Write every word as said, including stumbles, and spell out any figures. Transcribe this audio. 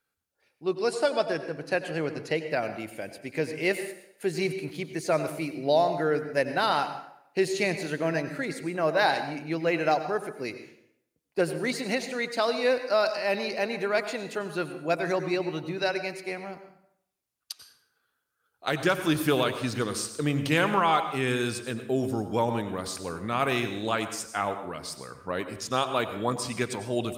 Luke, let's talk about the, the potential here with the takedown defense, because if Fiziev can keep this on the feet longer than not, his chances are going to increase. We know that. You, you laid it out perfectly. Does recent history tell you uh, any any direction in terms of whether he'll be able to do that against Gamrot? I definitely feel like he's going to – I mean, Gamrot is an overwhelming wrestler, not a lights-out wrestler, right? It's not like once he gets a hold of